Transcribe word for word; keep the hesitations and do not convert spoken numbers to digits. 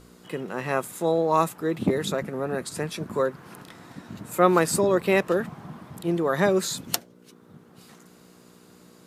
Can I have full off-grid here, so I can run an extension cord from my solar camper into our house.